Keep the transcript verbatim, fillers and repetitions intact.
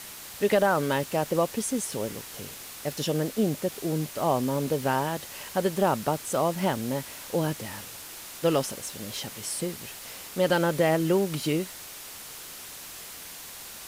brukade anmärka att det var precis så det låg till, eftersom en intet ont anande värld hade drabbats av henne och Adele. Då låtsades Venetia bli sur, medan Adele log djupt.